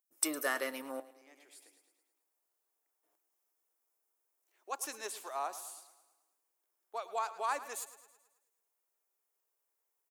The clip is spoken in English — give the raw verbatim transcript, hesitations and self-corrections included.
do that anymore. Interesting. What's in this for us? Why, why, why this?